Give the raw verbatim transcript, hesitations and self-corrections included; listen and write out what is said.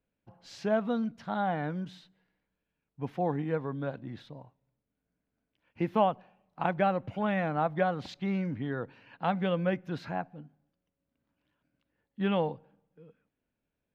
seven times before he ever met Esau. He thought, I've got a plan. I've got a scheme here. I'm going to make this happen. You know,